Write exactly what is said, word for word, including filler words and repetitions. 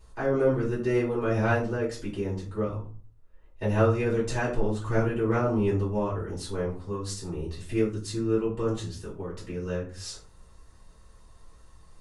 I remember the day when my hind legs began to grow, and how the other tadpoles crowded around me in the water and swam close to me to feel the two little bunches that were to be legs.